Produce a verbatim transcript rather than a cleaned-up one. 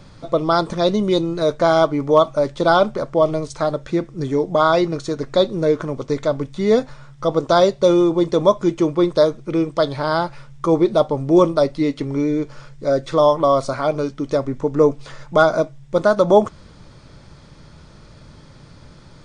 ประมาณทั้งนี้มีการวิวัฒน์จานเปรียบปนในสถานภาพนโยบายในเศรษฐกิจในขนมปฏิกัมพูชีก็เป็นไต่từวิ่งtừมกคือจุ่มวิ่งแต่เรื่องปัญหาโควิดดับผมบ้วนได้เจียจุ่มมือฉลองรอสหายในตัวแทนพิภพโลกบางเป็นไต่ตะบง